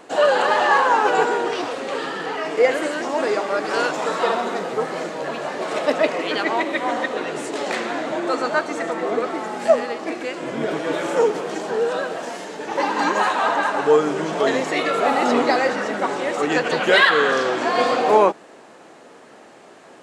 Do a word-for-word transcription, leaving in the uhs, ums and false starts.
Et elle fait toujours d'ailleurs, voilà, parce qu'elle a combien de kilos? Oui, évidemment. De temps en temps, tu sais pas pourquoi. Elle essaye de freiner sur le carrelage et sur le parquet. Il y a une touquette.